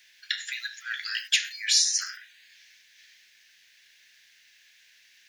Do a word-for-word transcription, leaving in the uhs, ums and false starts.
to Philip Verlaine Junior's son.